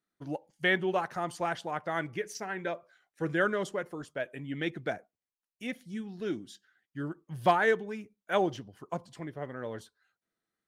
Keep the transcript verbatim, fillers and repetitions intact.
FanDuel.com slash locked on. Get signed up for their no sweat first bet, and you make a bet. If you lose, you're viably eligible for up to twenty-five hundred dollars